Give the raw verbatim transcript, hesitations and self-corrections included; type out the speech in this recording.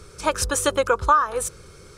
text-specific replies,